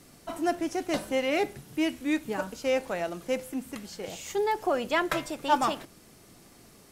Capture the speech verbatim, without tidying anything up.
Altına peçete serip bir büyük ya. şeye koyalım. Tepsimsi bir şeye. Şuna koyacağım, peçeteyi tamam. çek.